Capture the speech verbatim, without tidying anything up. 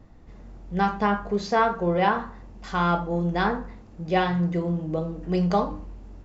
Nanakusa Gayu Papadum Jajangmyeon